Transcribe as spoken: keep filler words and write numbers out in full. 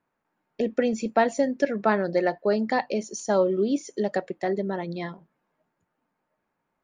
El principal centro urbano de la cuenca es São Luís, la capital de Maranhão.